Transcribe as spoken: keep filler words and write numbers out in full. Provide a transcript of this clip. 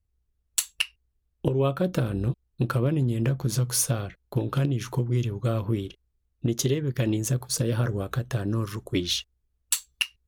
Orwakataano nkaba ninyenda kuza kusaara konka nijuka obwire bwahwire. Nikireebeka ninza kuzayo aha rwakataano oru rukwija.